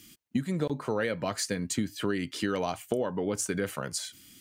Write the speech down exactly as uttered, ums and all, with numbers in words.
You can go Correa, Buxton two three, Kirilloff four, but what's the difference?